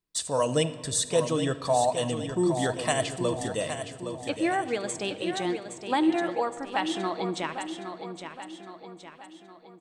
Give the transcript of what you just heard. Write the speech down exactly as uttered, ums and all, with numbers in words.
for a link to schedule your call and improve your cash flow today. If you're a real estate agent, lender, or professional in Jacksonville,